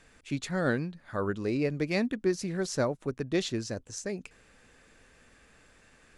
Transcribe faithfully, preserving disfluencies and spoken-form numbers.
She turned hurriedly and began to busy herself with the dishes at the sink.